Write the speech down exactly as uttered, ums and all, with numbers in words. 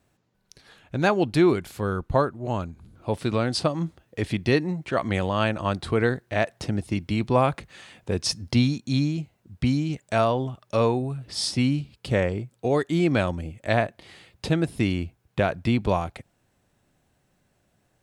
And that will do it for part one. Hopefully you learned something. If you didn't, drop me a line on Twitter at Timothy D Block. That's D E B L O C K. Or email me at timothy dot d block